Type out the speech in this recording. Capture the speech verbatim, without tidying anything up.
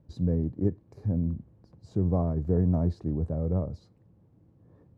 made, it can survive very nicely without us.